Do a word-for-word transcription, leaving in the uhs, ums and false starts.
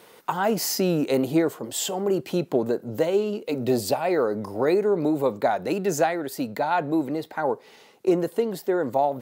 I see and hear from so many people that they desire a greater move of God. They desire to see God move in His power in the things they're involved